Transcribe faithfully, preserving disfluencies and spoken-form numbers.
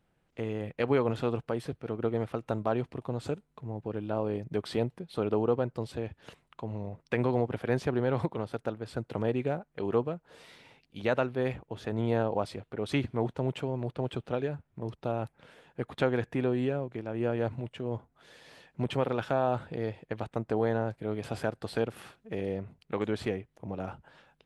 Eh, he podido conocer otros países, pero creo que me faltan varios por conocer, como por el lado de, de Occidente, sobre todo Europa. Entonces, como tengo como preferencia primero conocer tal vez Centroamérica, Europa y ya tal vez Oceanía o Asia. Pero sí, me gusta mucho, me gusta mucho Australia. Me gusta, he escuchado que el estilo de vida o que la vida ya es mucho, mucho más relajada, eh, es bastante buena. Creo que se hace harto surf, eh, lo que tú decías ahí, como la,